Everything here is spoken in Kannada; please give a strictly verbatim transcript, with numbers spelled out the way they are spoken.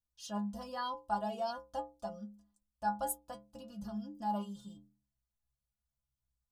ಶ್ರದ್ಧೆಯ ಪರಯ ತಪ್ತಂ ತಪಸ್ತತ್ರಿವಿಧಂ ನರೈಃ.